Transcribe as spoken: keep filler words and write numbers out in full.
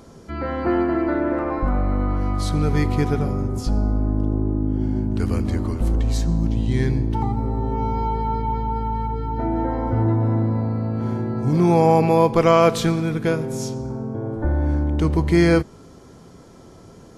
Su una vecchia terrazza davanti al golfo di Sorrento, un uomo abbraccia una ragazza dopo che